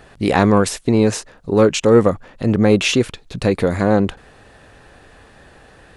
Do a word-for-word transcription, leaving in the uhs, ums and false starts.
The amorous Phineas lurched over and made shift to take her hand.